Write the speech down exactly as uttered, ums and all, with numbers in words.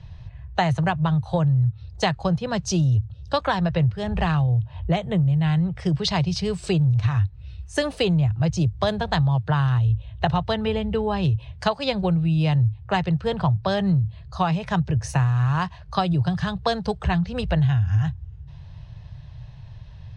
แต่สำหรับบางคนจากคนที่มาจีบก็กลายมาเป็นเพื่อนเราและหนึ่งในนั้นคือผู้ชายที่ชื่อฟินค่ะซึ่งฟินเนี่ยมาจีบเปิ้ลตั้งแต่ม.ปลายแต่พอเปิ้ลไม่เล่นด้วยเขาก็ยังวนเวียนกลายเป็นเพื่อนของเปิ้ลคอยให้คำปรึกษาคอยอยู่ข้างๆเปิ้ลทุกครั้งที่มีปัญหา